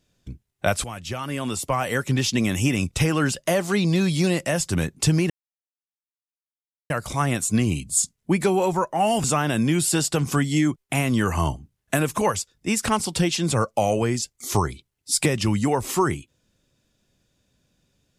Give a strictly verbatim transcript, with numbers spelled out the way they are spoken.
That's why Johnny on the Spot Air Conditioning and Heating tailors every new unit estimate to meet our clients' needs. We go over all, design a new system for you and your home. And of course, these consultations are always free. Schedule your free